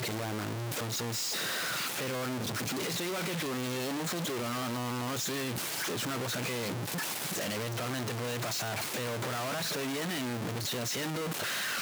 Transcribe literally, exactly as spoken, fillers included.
que llaman. Entonces, pero estoy igual que tú, en un futuro, no, no, no es, es una cosa que eventualmente puede pasar, pero por ahora estoy bien en lo que estoy haciendo.